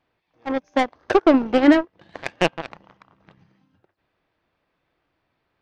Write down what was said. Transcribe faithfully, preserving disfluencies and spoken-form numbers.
And it said, "Cook 'em, Dana."